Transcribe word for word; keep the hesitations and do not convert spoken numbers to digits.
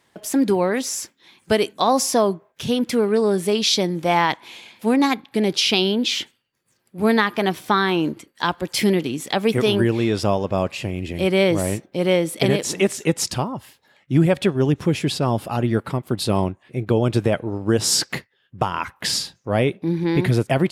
some doors, but it also came to a realization that we're not going to change. We're not going to find opportunities. Everything it really is all about changing. It is. Right? It is. And, and it's, it, it's, it's tough. You have to really push yourself out of your comfort zone and go into that risk box, right? Mm-hmm. Because every